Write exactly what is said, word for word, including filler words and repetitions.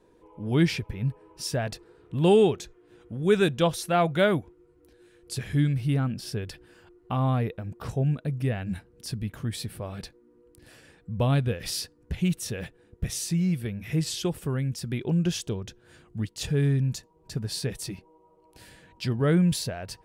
worshipping, said, Lord, whither dost thou go? To whom he answered, I am come again to be crucified. By this, Peter, perceiving his suffering to be understood, returned to the city. Jerome said